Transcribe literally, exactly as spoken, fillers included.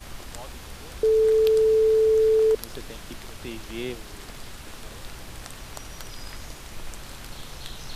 Você tem que proteger